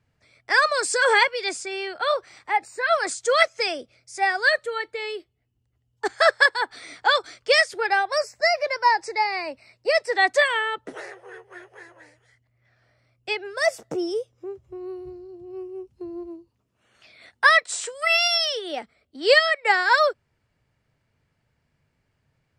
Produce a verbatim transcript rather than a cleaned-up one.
Elmo's so happy to see you. Oh, and so is Dorothy. Say hello, Dorothy. Oh, guess what I was thinking about today? Get to the top. It must be a tree. You know.